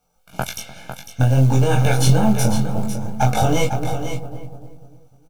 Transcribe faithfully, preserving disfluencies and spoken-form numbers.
Madame Gaudin impertinente, apprenez, apprenez.